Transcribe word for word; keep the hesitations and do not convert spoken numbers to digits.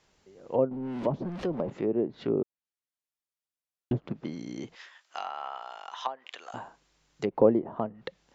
On Vasantham, my favorite show used to be uh Hunt lah. They call it Hunt.